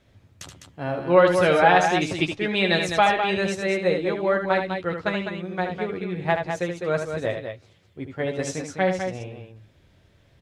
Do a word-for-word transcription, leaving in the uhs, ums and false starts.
Uh, Lord, so I ask that you speak through me and inspire me this day, that your word might be proclaimed and we might hear what you have to say to us today. We pray this in Christ's name.